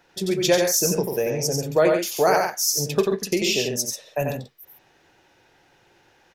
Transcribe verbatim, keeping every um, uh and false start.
to reject simple things and write tracts, interpretations, and